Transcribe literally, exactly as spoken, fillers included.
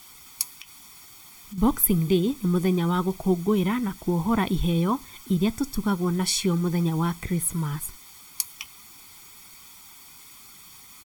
Boxing Day ni muthenya wa gukungwira na kuohora iheo iria tutugagwo nacio muthenya wa Christmas.